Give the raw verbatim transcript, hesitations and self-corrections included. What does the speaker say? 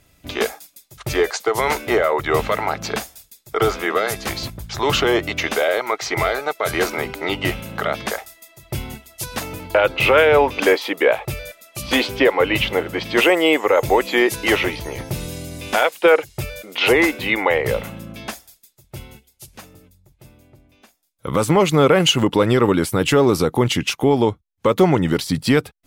в текстовом и аудиоформате. Развивайтесь, слушая и читая максимально полезные книги кратко. Agile для себя. Система личных достижений в работе и жизни. Автор Джей Ди Мейер. Возможно, раньше вы планировали сначала закончить школу, потом университет,